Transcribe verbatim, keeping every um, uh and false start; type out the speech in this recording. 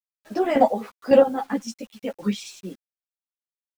どれもお袋の味的で美味しい。